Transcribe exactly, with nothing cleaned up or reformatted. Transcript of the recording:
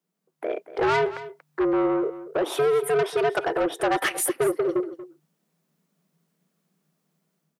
で、あの、休日の昼とかでも人がたくさんいる。